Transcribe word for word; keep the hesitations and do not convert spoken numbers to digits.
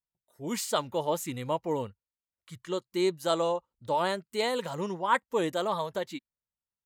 खूश सामको हो सिनेमा पळोवन. कितलो तेंप जालो दोळ्यांत तेल घालून वाट पळयतालों हांव ताची.